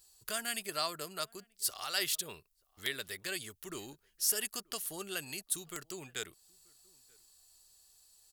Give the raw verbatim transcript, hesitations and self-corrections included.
దుకాణానికి రావడం నాకు చాలా ఇష్టం. వీళ్ళ దగ్గర ఎప్పుడూ సరికొత్త ఫోన్లన్నీ చూపెడుతూ ఉంటారు.